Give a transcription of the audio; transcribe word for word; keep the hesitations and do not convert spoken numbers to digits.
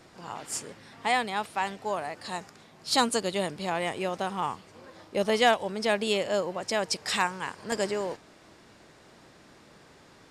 不好吃。还有你要翻过来看，像这个就很漂亮，有的哈，有的叫我们叫烈萼，我叫吉康啊，那个就